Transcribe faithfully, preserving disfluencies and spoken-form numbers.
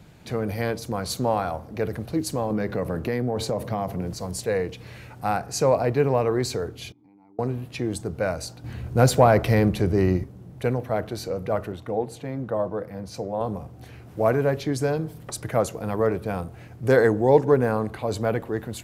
to enhance my smile, get a complete smile makeover, gain more self-confidence on stage. Uh, so I did a lot of research. I wanted to choose the best. And that's why I came to the dental practice of Doctors Goldstein, Garber, and Salama. Why did I choose them? It's because, and I wrote it down, they're a world-renowned cosmetic reconstruction